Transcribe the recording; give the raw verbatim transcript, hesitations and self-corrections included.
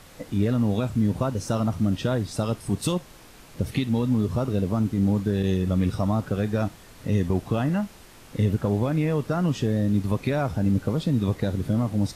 יהיה לנו אורח מיוחד, השר נחמן שי, שר התפוצות, תפקיד מאוד מיוחד, רלוונטי מאוד למלחמה כרגע באוקראינה, וכמובן יהיה אותנו שנתווכח, אני מקווה שנתווכח, לפעמים אנחנו מסכימים